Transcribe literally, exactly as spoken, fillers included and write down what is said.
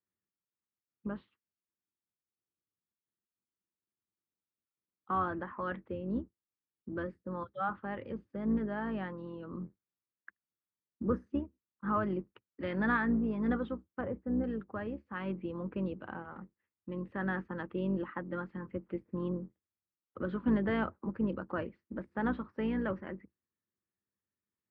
بس. اه، ده حوار تاني. بس موضوع فرق السن ده يعني، بصي هقولك، لان انا عندي يعني انا بشوف فرق السن الكويس عادي ممكن يبقى من سنة سنتين لحد مثلا ست سنين. بشوف ان ده ممكن يبقى كويس، بس انا شخصيا لو سألت